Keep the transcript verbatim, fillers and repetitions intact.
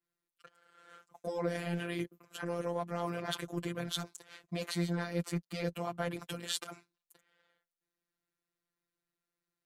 Kuule Henry, sanoi rouva Brown ja laski kutimensa. Miksi sinä etsit tietoa Paddingtonista?